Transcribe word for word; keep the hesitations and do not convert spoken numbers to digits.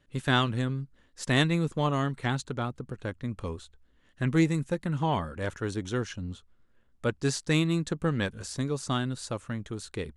He found him, standing with one arm cast about the protecting post, and breathing thick and hard after his exertions, but disdaining to permit a single sign of suffering to escape.